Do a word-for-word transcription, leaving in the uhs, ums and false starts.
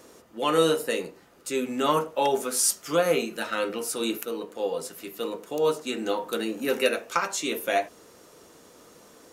One other thing, do not overspray the handle so you fill the pores. If you fill the pores, you're not gonna, you'll get a patchy effect.